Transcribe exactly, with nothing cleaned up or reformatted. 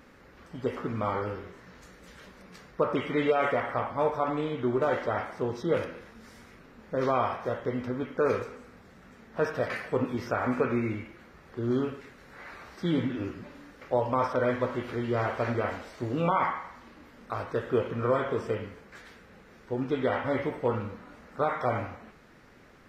ที่จะขึ้นมาเลยปฏิกิริยาจากขับเฮาคำนี้ดูได้จากโซเชียลไม่ว่าจะเป็นทวิตเตอร์แฮชแท็กคนอีสานก็ดีหรือที่อื่นๆออกมาแสดงปฏิกิริยากันอย่างสูงมากอาจจะเกือบเป็นร้อยเปอร์เซ็นต์ผมจะอยากให้ทุกคนรักกัน